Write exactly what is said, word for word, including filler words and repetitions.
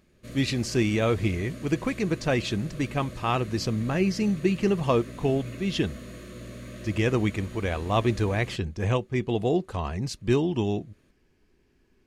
Vision C E O here with a quick invitation to become part of this amazing beacon of hope called Vision. Together we can put our love into action to help people of all kinds build or